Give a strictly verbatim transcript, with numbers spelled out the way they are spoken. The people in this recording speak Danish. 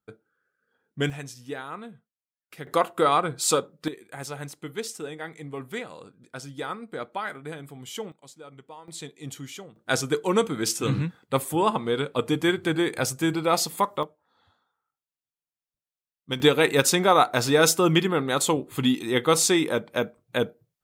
Men hans hjerne kan godt gøre det, så det, altså hans bevidsthed er ikke engang involveret. Altså hjernen bearbejder det her information, og så lader den det bare om sin intuition. Altså det er underbevidstheden, mm-hmm. der fodrer ham med det, og det er det, det, det, altså det, det, det der er så fucked up. Men det er, jeg tænker der, altså jeg er stadig midt imellem jer to, fordi jeg kan godt se, at, at, at